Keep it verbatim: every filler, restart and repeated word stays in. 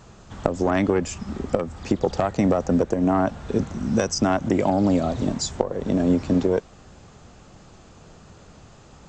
of language of people talking about them, but they're not, it, that's not the only audience for it. You know, you can do it